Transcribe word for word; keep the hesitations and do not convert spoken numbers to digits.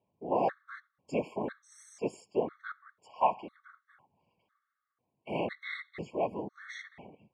what different system talking about, and is revolutionary.